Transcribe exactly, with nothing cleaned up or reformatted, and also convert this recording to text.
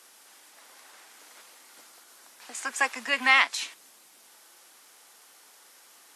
This looks like a good match.